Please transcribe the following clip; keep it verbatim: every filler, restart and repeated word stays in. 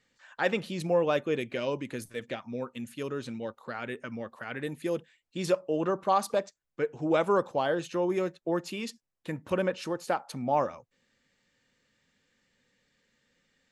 I think he's more likely to go because they've got more infielders and more crowded, a more crowded infield. He's an older prospect, but whoever acquires Joey Ortiz can put him at shortstop tomorrow.